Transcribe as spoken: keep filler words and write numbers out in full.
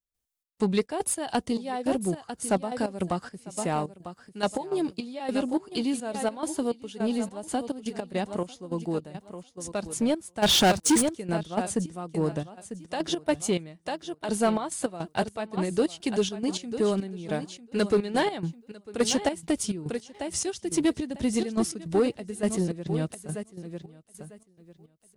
Публикация от Илья Авербух, собака Авербах официал. Напомним, Илья Авербух и Лиза Арзамасова поженились двадцатого декабря прошлого года. Спортсмен старше артистки на двадцать два года. Также по теме. Арзамасова от папиной дочки до жены чемпиона мира. Напоминаем? Прочитай статью. Все, что тебе предопределено судьбой, обязательно вернется.